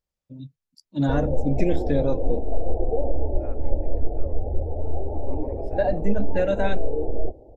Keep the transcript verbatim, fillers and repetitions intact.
انا عارف، اديني اختيارات طب. لا مش هديك اختيارات، انا كل مره لا بسألك. اديني اختيارات عادي.